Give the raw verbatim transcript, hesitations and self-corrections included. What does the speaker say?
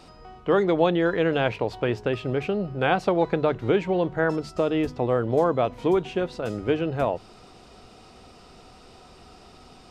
During the one-year International Space Station mission, NASA will conduct visual impairment studies to learn more about fluid shifts and vision health.